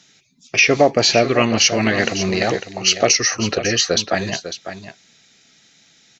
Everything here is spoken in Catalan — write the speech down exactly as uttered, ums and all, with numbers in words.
Això va passar durant la Segona Guerra Mundial als passos fronterers d'Espanya.